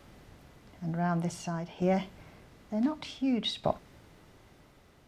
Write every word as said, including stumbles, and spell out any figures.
And round this side here, they're not huge spots.